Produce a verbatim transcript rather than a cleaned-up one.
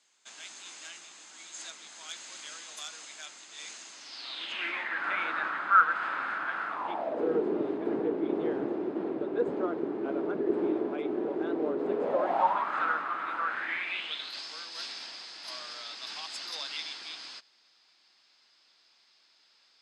The nineteen ninety-three seventy-five foot aerial ladder we have today, uh, which we will retain and refurbish and keep conserved for ten or fifteen years. But this truck, at one hundred feet of height, will handle our six-story buildings that are coming into our community, whether it's Berwyn or uh, the hospital at eighty feet.